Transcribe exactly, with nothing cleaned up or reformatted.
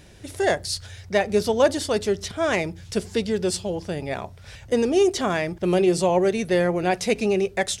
fix that gives the legislature time to figure this whole thing out. In the meantime, the money is already there. We're not taking any extra